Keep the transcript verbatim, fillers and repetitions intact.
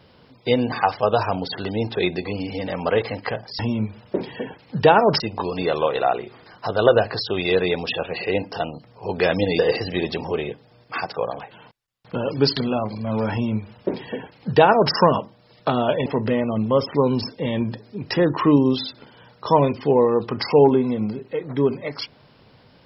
in xafadaha muslimiintu ay degan yihiin ee Mareykanka Donald Sigoniya loo ilaaliyo hadallada ka soo yeeray musharaxiintan hogaaminaya ee xisbiga jamhuuriga maxaad ka oran lahayd Bismillah ar-Rahman ar-Rahim Donald Trump uh, in for ban on Muslims and Ted Cruz calling for patrolling and doing extra